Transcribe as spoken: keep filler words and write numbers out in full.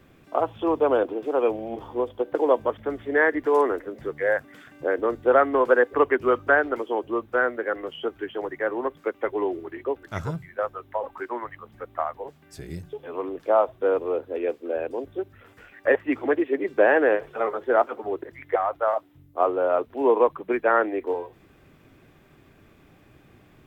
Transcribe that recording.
Assolutamente, sarebbe un, uno spettacolo abbastanza inedito, nel senso che eh, non saranno vere e proprie due band, ma sono due band che hanno scelto, diciamo, di creare uno spettacolo unico, quindi uh-huh. condividendo il palco in un unico spettacolo, sì. Rollercoaster e Yes Lemons. E sì, come dicevi bene, sarà una serata proprio dedicata al, al puro rock britannico.